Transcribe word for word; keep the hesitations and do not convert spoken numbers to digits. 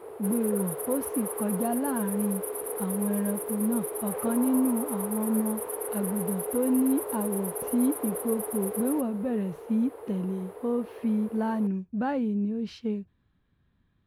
gbèrò ó sì kọjá láàrin àwọn ẹranko náà. Ọ̀kan nínú àwọn ọmọ àgùntàn tó ní àwọ̀ tí ìkookò gbéwọ̀ bẹ̀rẹ̀ sí tẹ̀lé. Ó fi lanu. Báyìí ni ó ṣe